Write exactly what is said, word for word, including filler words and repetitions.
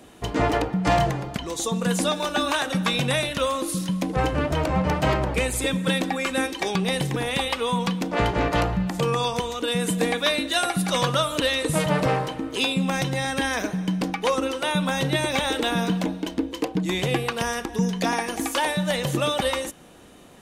Los hombres somos los jardineros que siempre cuidan con esmero flores de bellos colores, y mañana por la mañana llena tu casa de flores.